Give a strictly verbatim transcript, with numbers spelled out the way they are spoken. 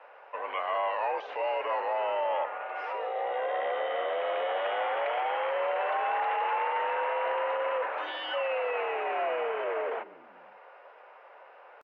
Eine Herausforderung